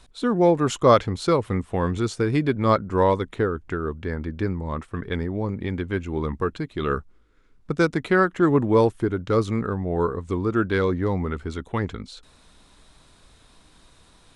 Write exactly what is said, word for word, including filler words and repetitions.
Sir Walter Scott himself informs us that he did not draw the character of Dandie Dinmont from any one individual in particular, but that the character would well fit a dozen or more of the Lidderdale yeomen of his acquaintance.